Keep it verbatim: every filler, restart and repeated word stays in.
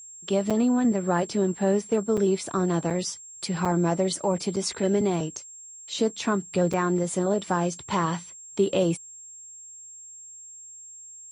give anyone the right to impose their beliefs on others, to harm others or to discriminate. Should Trump go down this ill-advised path, the Ace